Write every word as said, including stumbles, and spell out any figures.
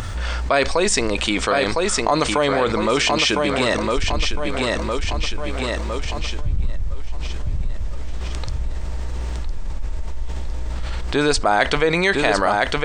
By placing a keyframe By placing on the key frame, frame where the motion should begin, the motion should begin, motion should begin, motion should begin. Do this by activating your camera.